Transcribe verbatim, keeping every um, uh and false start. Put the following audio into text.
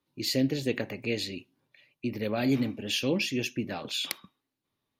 i centres de catequesi, i treballen en presons i hospitals.